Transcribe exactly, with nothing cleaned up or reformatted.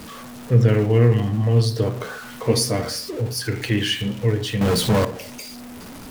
There were Mozdok Cossacks of Circassian origin as well.